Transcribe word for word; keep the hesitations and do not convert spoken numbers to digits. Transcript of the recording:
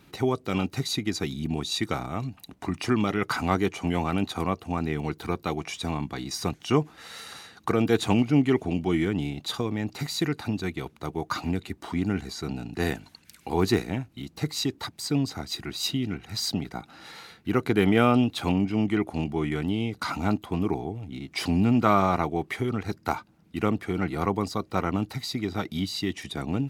태웠다는 택시기사 이모 씨가 불출마를 강하게 종용하는 전화통화 내용을 들었다고 주장한 바 있었죠. 그런데 정준길 공보위원이 처음엔 택시를 탄 적이 없다고 강력히 부인을 했었는데 어제 이 택시 탑승 사실을 시인을 했습니다. 이렇게 되면 정준길 공보위원이 강한 톤으로 이 죽는다라고 표현을 했다. 이런 표현을 여러 번 썼다라는 택시기사 이 씨의 주장은